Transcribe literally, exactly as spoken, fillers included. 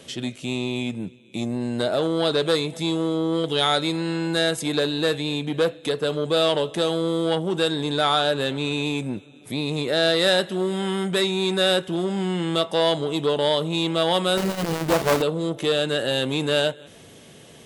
المشركين إن أول بيت وضع للناس للذي ببكة مباركا وهدى للعالمين فيه آيات بينات مقام إبراهيم ومن دخله كان آمنا